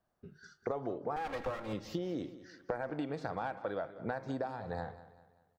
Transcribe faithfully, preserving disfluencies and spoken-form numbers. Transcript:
ระบุว่าในกรณีที่ประธานาธิบดีไม่สามารถปฏิบัติหน้าที่ได้นะฮะ